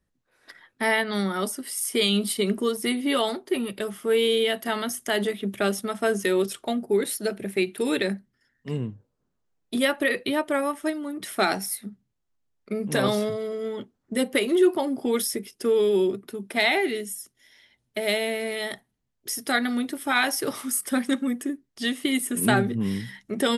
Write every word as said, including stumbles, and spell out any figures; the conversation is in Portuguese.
É, não é o suficiente. Inclusive, ontem eu fui até uma cidade aqui próxima fazer outro concurso da prefeitura Hum, e a, pre- e a prova foi muito fácil. nossa. Então, depende do concurso que tu, tu queres, é, se torna muito fácil ou se torna muito difícil, sabe? Uhum. Então,